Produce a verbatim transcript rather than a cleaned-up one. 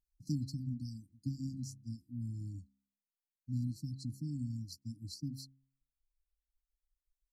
I think you're talking about guns that were manufactured firearms that were subs-